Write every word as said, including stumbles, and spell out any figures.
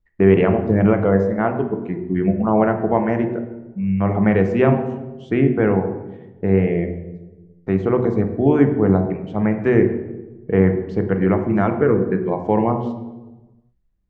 Deberíamos tener la cabeza en alto porque tuvimos una buena Copa América. Nos la merecíamos, sí, pero eh, se hizo lo que se pudo y pues lastimosamente eh, se perdió la final, pero de todas formas